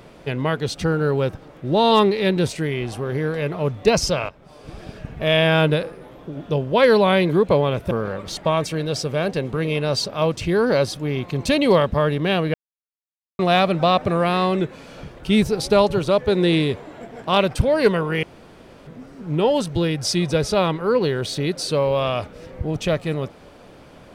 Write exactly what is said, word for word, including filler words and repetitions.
And Marcus Turner with Long Industries. We're here in Odessa. And the Wireline Group, I want to thank for sponsoring this event and bringing us out here as we continue our party. Man, we got laughing, bopping around. Keith Stelter's up in the auditorium arena. Nosebleed seats, I saw him earlier seats, so uh, we'll check in with